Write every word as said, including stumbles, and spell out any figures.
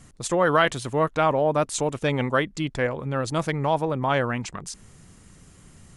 The story writers have worked out all that sort of thing in great detail, and there is nothing novel in my arrangements.